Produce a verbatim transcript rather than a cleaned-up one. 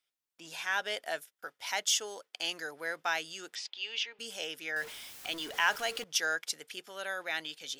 the habit of perpetual anger whereby you excuse your behavior and you act like a jerk to the people that are around you because you